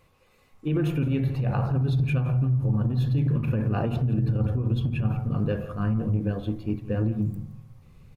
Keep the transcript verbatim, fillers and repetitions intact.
Ebel studierte Theaterwissenschaften, Romanistik und vergleichende Literaturwissenschaften an der Freien Universität Berlin.